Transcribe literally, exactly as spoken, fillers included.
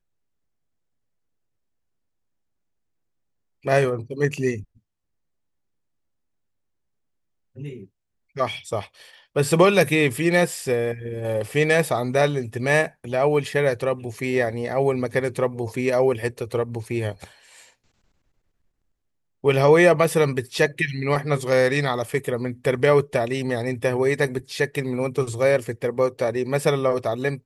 ايوه، انتميت ليه. صح صح. بس بقول لك ايه، في ناس آه، في ناس عندها الانتماء لاول شارع اتربوا فيه، يعني اول مكان اتربوا فيه، اول حته اتربوا فيها. والهويه مثلا بتشكل من واحنا صغيرين على فكره، من التربيه والتعليم. يعني انت هويتك بتشكل من وانت صغير في التربيه والتعليم. مثلا لو اتعلمت